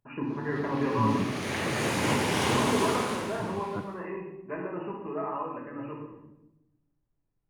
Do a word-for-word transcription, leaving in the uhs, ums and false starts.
رضي الله عنه. ده هو ده انا ايه؟ ده اللي انا شفته، ده هقول لك انا شفته.